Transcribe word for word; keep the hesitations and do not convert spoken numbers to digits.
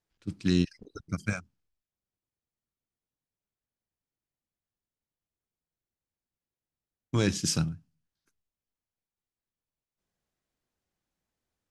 toutes les choses à faire. Ouais, c'est ça. Ouais.